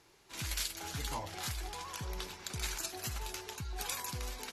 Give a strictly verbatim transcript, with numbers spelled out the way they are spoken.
Gekauft.